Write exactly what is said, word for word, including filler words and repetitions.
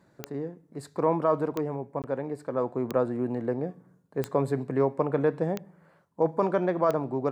चाहिए। इस Chrome browser को ही हम ओपन करेंगे, इसके अलावा कोई ब्राउज़र यूज़ नहीं लेंगे। तो इसको हम सिंपली ओपन कर लेते हैं। ओपन करने के बाद हम गूगल